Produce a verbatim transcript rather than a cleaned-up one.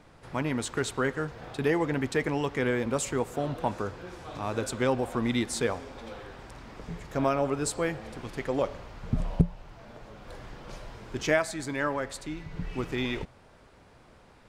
My name is Chris Breaker. Today we're going to be taking a look at an industrial foam pumper uh, that's available for immediate sale. If you come on over this way, we'll take a look. The chassis is an Aero X T with a